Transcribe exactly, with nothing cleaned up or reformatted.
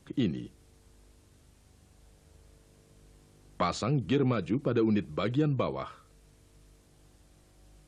ini. Pasang gear maju pada unit bagian bawah.